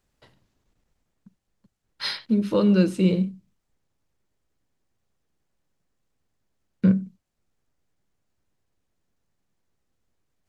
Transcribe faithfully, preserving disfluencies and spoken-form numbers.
In fondo sì. Mm.